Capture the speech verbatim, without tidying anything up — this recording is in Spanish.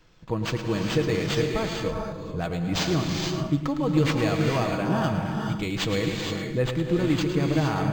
Consecuencia de ese pacto, la bendición. ¿Y cómo Dios le habló a Abraham? ¿Y qué hizo él? La Escritura dice que Abraham